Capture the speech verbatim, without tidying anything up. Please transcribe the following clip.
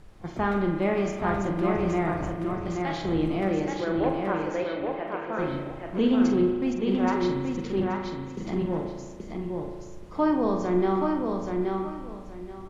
are found in various parts of North America, especially in areas where wolf populations have declined, leading to increased interactions between and wolves. Coy wolves are known. Coy wolves are known.